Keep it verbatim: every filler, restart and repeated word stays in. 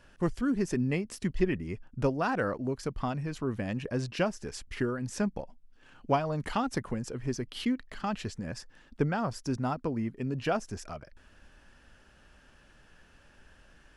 For through his innate stupidity, the latter looks upon his revenge as justice, pure and simple, while in consequence of his acute consciousness, the mouse does not believe in the justice of it.